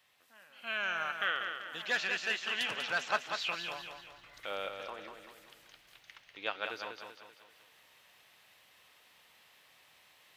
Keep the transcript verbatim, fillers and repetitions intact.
Les gars, j'essaie de survivre, je la strate pour survivre. Euh, attends, il est où? Les gars, regardez ça.